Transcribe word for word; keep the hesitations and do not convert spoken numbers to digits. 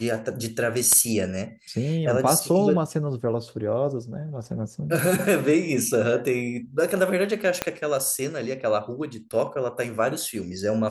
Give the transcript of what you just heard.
de, atra- de travessia, né? Sim, Ela disse que passou aquilo uma cena dos Velozes e Furiosos, né? Uma cena assim. é bem isso, aham, tem... Na na verdade, é que eu acho que aquela cena ali, aquela rua de Tóquio, ela tá em vários filmes. É uma